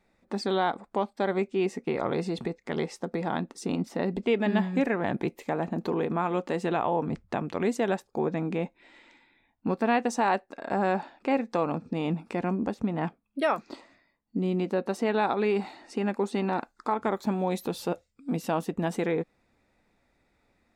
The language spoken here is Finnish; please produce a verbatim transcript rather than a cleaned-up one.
Siellä Potter-wikissäkin oli siis pitkä lista behind the scenes. Se piti mennä mm. hirveän pitkälle, että ne tuli. Mä haluan, että ei siellä ole mitään, mutta oli siellä sitten kuitenkin. Mutta näitä sä et äh, kertonut, niin kerronpas minä. Joo. Niin, niin tota, siellä oli, siinä kun siinä Kalkaroksen muistossa, missä on sitten nämä Sirius